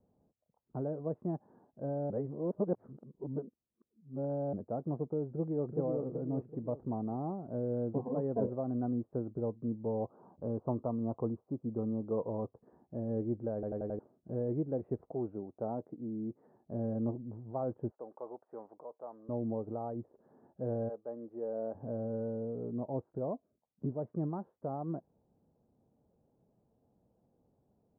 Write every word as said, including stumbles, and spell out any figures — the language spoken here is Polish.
Ale właśnie e, tak, no to to jest drugi rok działalności Batmana. E, zostaje wezwany na miejsce zbrodni, bo e, są tam niejako liściki do niego od e, Riddlera. E, Riddler się wkurzył, tak, i e, no, walczy z tą korupcją w Gotham. No More Lies e, będzie e, no, ostro. I właśnie masz tam